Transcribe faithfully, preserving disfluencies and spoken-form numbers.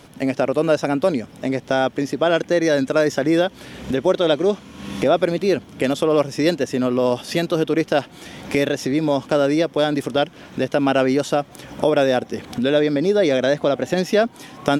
en esta rotonda de San Antonio, en esta principal arteria de entrada y salida del Puerto de la Cruz, que va a permitir que no solo los residentes, sino los cientos de turistas que recibimos cada día puedan disfrutar de esta maravillosa obra de arte. Le doy la bienvenida y agradezco la presencia tanto